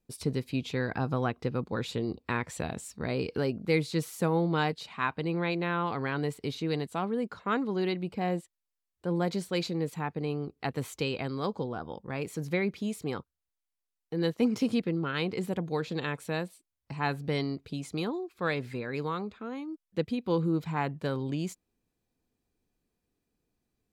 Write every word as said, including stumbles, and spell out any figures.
to the future of elective abortion access, right? Like there's just so much happening right now around this issue, and it's all really convoluted because the legislation is happening at the state and local level, right? So it's very piecemeal. And the thing to keep in mind is that abortion access has been piecemeal for a very long time. The people who've had the least